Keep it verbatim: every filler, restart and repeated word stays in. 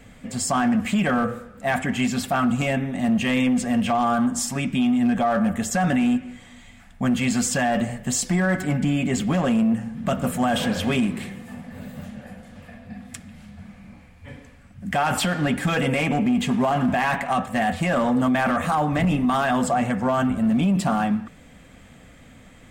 to Simon Peter, after Jesus found him and James and John sleeping in the Garden of Gethsemane, when Jesus said, "The spirit indeed is willing, but the flesh is weak." God certainly could enable me to run back up that hill, no matter how many miles I have run in the meantime.